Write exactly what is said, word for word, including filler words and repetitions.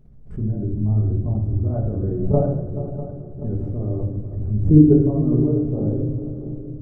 tremendous amount of responses back already. But if uh, you see this on our website,